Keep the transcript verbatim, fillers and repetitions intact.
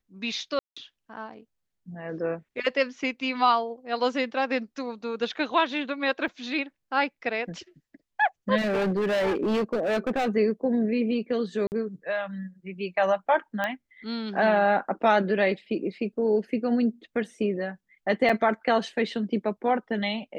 bichos todos. Ai. Nada. Eu até me senti mal. Elas a entrar dentro do, do, das carruagens do metro a fugir. Ai, credo. Não, eu adorei. E eu, é o que eu estava a dizer, eu como vivi aquele jogo, um, vivi aquela parte, não é? Uhum. Uh, opá, adorei. Fico, fico muito parecida. Até a parte que elas fecham tipo a porta, né?